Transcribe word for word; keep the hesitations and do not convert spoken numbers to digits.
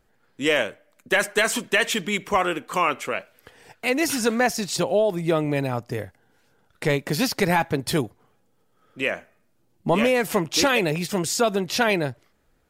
Yeah, that's that's what that should be part of the contract. And this is a message to all the young men out there, okay? Because this could happen too. Yeah. My yeah. man from China, he's from southern China.